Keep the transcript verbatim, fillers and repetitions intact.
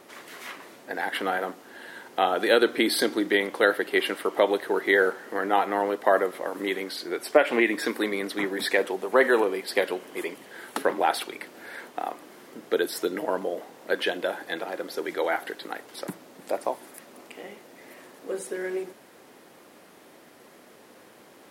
an action item. Uh, the other piece simply being clarification for public who are here, who are not normally part of our meetings. That special meeting simply means we rescheduled the regularly scheduled meeting from last week. Um, but it's the normal agenda and items that we go after tonight. So that's all. Okay. Was there any